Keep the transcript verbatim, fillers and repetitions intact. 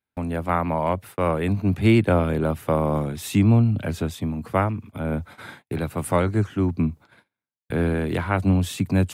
Jeg varmer op for enten Peter eller for Simon, altså Simon Kvam, øh, eller for Folkeklubben. Øh, jeg har nogle signatur